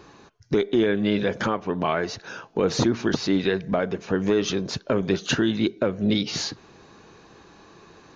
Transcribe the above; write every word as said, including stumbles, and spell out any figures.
The Ionita Compromise was superseded by the provisions of the Treaty of Nice.